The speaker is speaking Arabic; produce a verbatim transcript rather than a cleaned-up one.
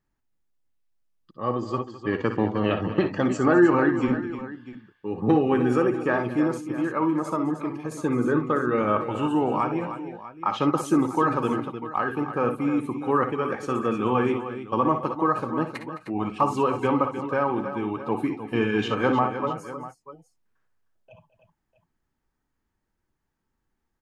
اه بالظبط، هي كانت ممكن يعني كان سيناريو غريب جدا. وهو- ولذلك يعني في ناس كتير قوي مثلا ممكن تحس ان الانتر آه، حظوظه عاليه عشان بس ان الكوره خدمته. عارف انت في في الكوره كده الاحساس ده اللي هو ايه، طالما انت الكوره خدماك والحظ واقف جنبك وبتاع والت- والتوفيق آه، شغال معاك كويس.